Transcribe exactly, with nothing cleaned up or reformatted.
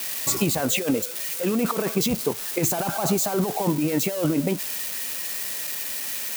y sanciones. El único requisito, estará paz y salvo con vigencia dos mil veinte.